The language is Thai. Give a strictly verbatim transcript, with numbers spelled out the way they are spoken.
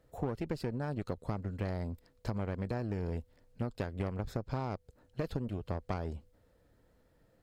ครัวที่เผชิญหน้าอยู่กับความรุนแรงทำอะไรไม่ได้เลยนอกจากยอมรับสภาพและทนอยู่ต่อไป